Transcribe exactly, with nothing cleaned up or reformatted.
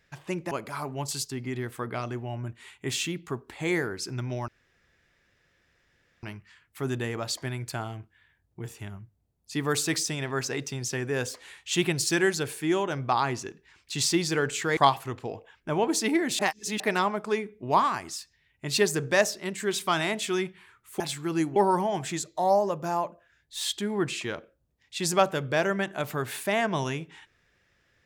I think that's what God wants us to get here for a godly woman, is she prepares in the morning for the day by spending time with Him. See, verse sixteen and verse eighteen say this: she considers a field and buys it. She sees that her trade is profitable. Now, what we see here is she's economically wise, and she has the best interest financially for, that's really for her home. She's all about stewardship. She's about the betterment of her family,